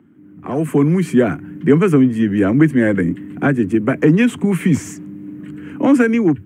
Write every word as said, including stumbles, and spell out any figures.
Our phone Musia, the emphasis on G B, I'm with me. I didn't. I did, but any school fees. On any will